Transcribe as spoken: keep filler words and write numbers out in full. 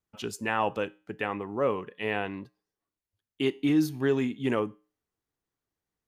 just now, but but down the road. And it is really, you know,